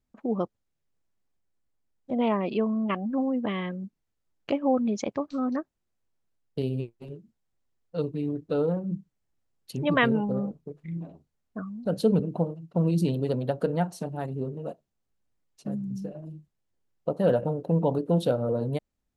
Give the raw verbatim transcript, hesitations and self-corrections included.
phù hợp. Nên là yêu ngắn thôi và kết hôn thì sẽ tốt hơn á. Thì ừ, thì tớ chính Nhưng vì mà thế mà tớ đó. lần trước mình cũng không không nghĩ gì, bây giờ mình đang cân nhắc xem hai cái hướng như vậy. Ừ. Sẽ, sẽ có thể là không không có cái câu trả lời nhanh